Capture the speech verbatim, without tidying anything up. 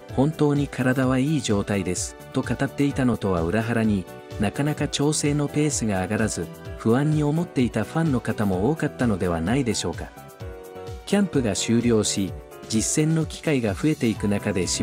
本当に体はいい状態です、と語っていたのとは裏腹に、なかなか調整のペースが上がらず、不安に思っていたファンの方も多かったのではないでしょうか。キャンプが終了し、実戦の機会が増えていく中で